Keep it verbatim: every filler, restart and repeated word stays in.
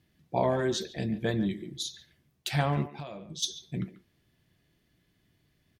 bars and venues, town pubs and